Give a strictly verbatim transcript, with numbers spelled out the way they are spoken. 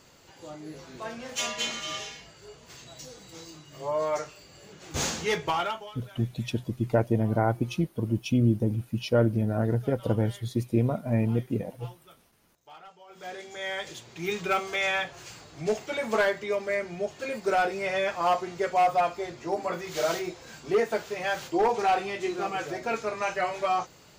Per tutti i certificati anagrafici producibili dagli ufficiali di anagrafe attraverso il sistema A N P R. बारह ball bearing में है, steel drum में है, मुख्तलिफ वैरायटियों में मुख्तलिफ गरारियाँ हैं। आप इनके पास आपके जो मर्जी गरारी ले सकते हैं। दो गरारियाँ जिनका मैं जिक्र करना चाहूँगा।